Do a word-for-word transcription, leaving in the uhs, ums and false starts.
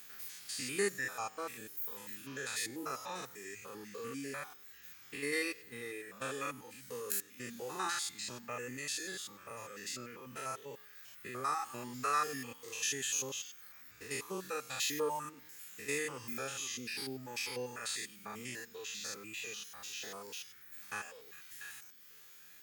siete aspetto di una parte autonomia e dalla i bonassi sono messe sul dato e va a andare en los procesos de contratación de los diversos insumos, obras, equipamientos y servicios asociados a